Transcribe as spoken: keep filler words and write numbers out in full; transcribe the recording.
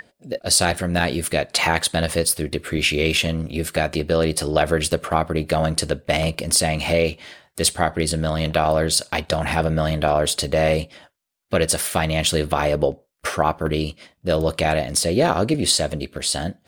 Aside from that, you've got tax benefits through depreciation. You've got the ability to leverage the property, going to the bank and saying, hey, this property is a million dollars. I don't have a million dollars today, but it's a financially viable property. They'll look at it and say, yeah, I'll give you seventy percent.